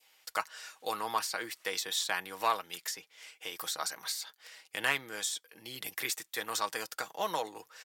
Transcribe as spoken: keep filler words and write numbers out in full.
jotka on omassa yhteisössään jo valmiiksi heikossa asemassa. Ja näin myös niiden kristittyjen osalta, jotka on ollut